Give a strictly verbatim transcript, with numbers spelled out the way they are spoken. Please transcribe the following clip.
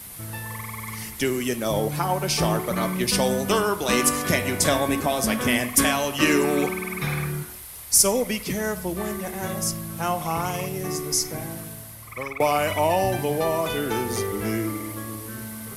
Do you know how to sharpen up your shoulder blades? Can you tell me, cause I can't tell you? So be careful when you ask, how high is the sky? Or why all the water is blue?